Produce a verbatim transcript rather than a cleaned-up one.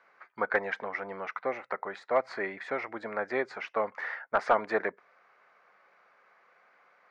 Мы, конечно, уже немножко тоже в такой ситуации, и все же будем надеяться, что на самом деле